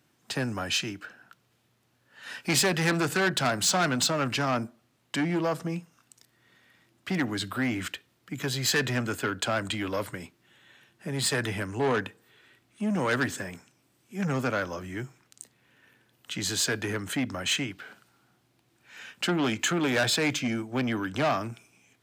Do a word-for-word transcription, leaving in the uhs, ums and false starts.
tend my sheep." He said to him the third time, "Simon, son of John, do you love me?" Peter was grieved because he said to him the third time, "Do you love me?" And he said to him, "Lord, you know everything. You know that I love you." Jesus said to him, "Feed my sheep. Truly, truly, I say to you, when you were young,